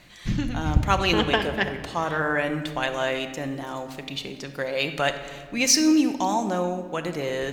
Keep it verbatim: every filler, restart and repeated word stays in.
Uh, probably in the wake of Harry Potter and Twilight and now Fifty Shades of Grey, but we assume you all know what it is.